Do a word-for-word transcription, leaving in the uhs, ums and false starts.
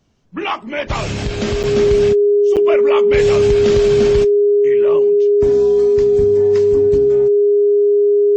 Black Metal, Super Black Metal y Lounge.